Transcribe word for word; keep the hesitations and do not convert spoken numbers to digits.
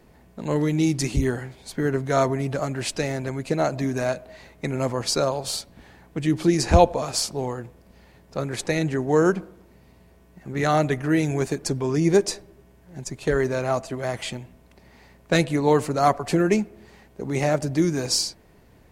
And Lord, we need to hear. Spirit of God, we need to understand, and we cannot do that in and of ourselves. Would you please help us, Lord, to understand your word, and beyond agreeing with it, to believe it, and to carry that out through action. Thank you, Lord, for the opportunity that we have to do this.